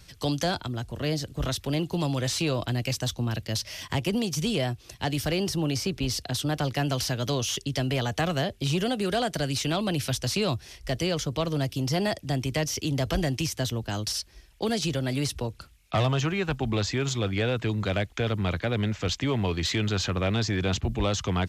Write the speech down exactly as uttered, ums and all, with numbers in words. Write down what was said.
compta amb la corresponent commemoració en aquestes comarques. Aquest migdia, a diferents municipis ha sonat el cant dels segadors i també a la tarda, Girona viurà la tradicional manifestació, que té el suport d'una quinzena d'entitats independentistes locals. Ona Girona, Lluís Poch. A la majoria de poblacions, la diada té un caràcter marcadament festiu amb audicions de sardanes i dinars populars com a